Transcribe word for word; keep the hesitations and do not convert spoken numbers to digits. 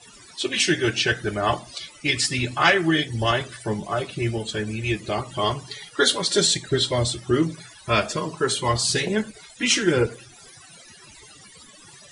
So be sure to go check them out. It's the iRig mic from I K multimedia dot com. Chris Voss tested, Chris Voss approved. Uh, tell him Chris Voss sent you. Be sure to